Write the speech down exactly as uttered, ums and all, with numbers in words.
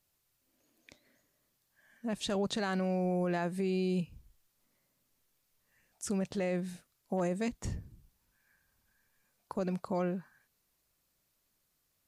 האפשרות שלנו להביא תשומת לב אוהבת, קודם כל